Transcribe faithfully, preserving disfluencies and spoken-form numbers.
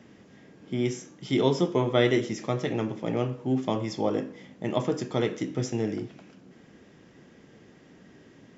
he is he also provided his contact number for anyone who found his wallet and offered to collect it personally